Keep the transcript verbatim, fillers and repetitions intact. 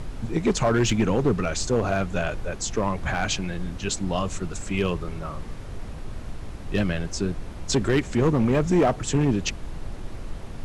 it gets harder as you get older, but I still have that, that strong passion and just love for the field. And um, yeah, man, it's a it's a great field, and we have the opportunity to